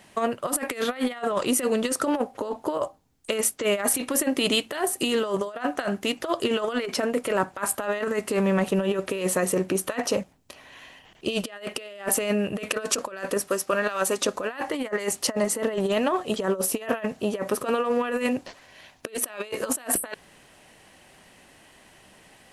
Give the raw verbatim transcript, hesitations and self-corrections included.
o sea, que es rallado y según yo es como coco, este, así pues en tiritas y lo doran tantito y luego le echan de que la pasta verde, que me imagino yo que esa es el pistache. Y ya de que hacen, de que los chocolates pues ponen la base de chocolate, ya le echan ese relleno y ya lo cierran y ya pues cuando lo muerden, pues sabe, o sea, sale